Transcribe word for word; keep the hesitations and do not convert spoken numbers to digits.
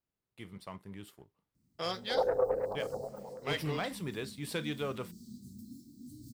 give him something useful. Uh, yeah. Yeah. Which reminds me of this. You said you're the, the